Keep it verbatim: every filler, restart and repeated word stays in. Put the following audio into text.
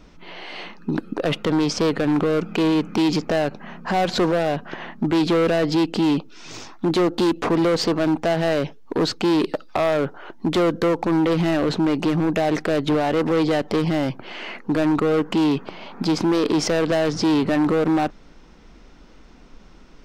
अष्टमी से गणगौर के तीज तक हर सुबह बिजोरा जी की, जो कि फूलों से बनता है, उसकी और जो दो कुंडे हैं उसमें गेहूं डालकर ज्वारे बोए जाते हैं गणगौर की, जिसमें ईश्वरदास जी गणगौर माता